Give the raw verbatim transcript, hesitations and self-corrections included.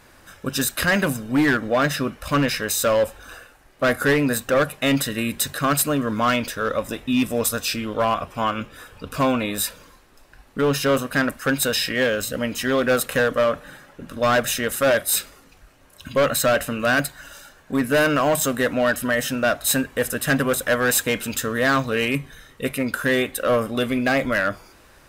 which is kind of weird why she would punish herself by creating this dark entity to constantly remind her of the evils that she wrought upon the ponies. Really shows what kind of princess she is. I mean, she really does care about the lives she affects. But aside from that, we then also get more information that if the Tentibus ever escapes into reality, it can create a living nightmare.